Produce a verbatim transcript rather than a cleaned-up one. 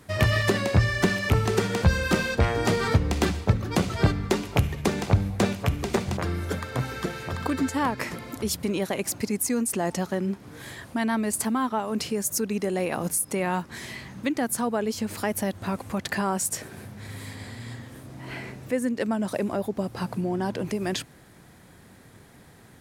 Guten Tag, ich bin Ihre Expeditionsleiterin. Mein Name ist Tamara und hier ist Solide Layouts, der winterzauberliche Freizeitpark-Podcast. Wir sind immer noch im Europapark-Monat und dementsprechend